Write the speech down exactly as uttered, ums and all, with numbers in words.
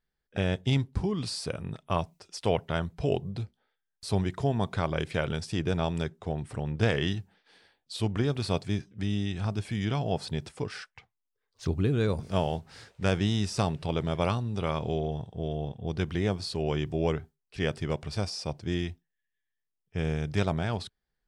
Eh, impulsen att starta en podd som vi kom att kalla I fjällens tid, det namnet kom från dig. Så blev det så att vi, vi hade fyra avsnitt först. Så blev det ja. Ja, där vi samtalade med varandra och, och, och det blev så i vår kreativa process att vi eh, delade med oss.